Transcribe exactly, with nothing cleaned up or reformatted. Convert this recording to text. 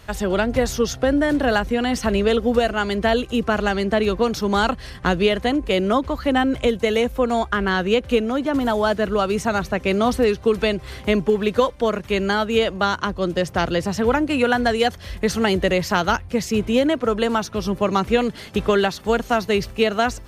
Aseguran que suspenden relaciones a nivel gubernamental y parlamentario con Sumar. Advierten que no cogerán el teléfono a nadie, que no llamen a Waterloo, avisan hasta que no se disculpen en público porque nadie va a contestarles. Aseguran que Yolanda Díaz es una interesada, que si tiene problemas con su formación y con las fuerzas de izquierdas